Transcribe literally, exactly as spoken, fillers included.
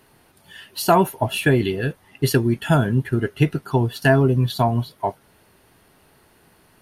South Australia is a return to the typical sailing songs of